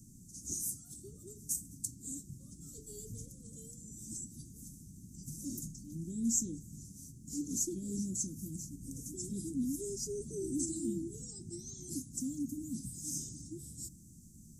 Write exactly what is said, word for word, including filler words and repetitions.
I'm very safe. It's very more sarcastic. It's good. I'm very safe. Where's Dad? Tell him to come out.